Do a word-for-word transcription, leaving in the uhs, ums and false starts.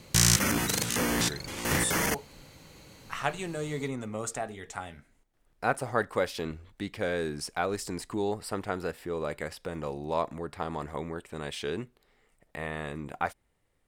So, how do you know you're getting the most out of your time? That's a hard question because, at least in school, sometimes I feel like I spend a lot more time on homework than I should. And I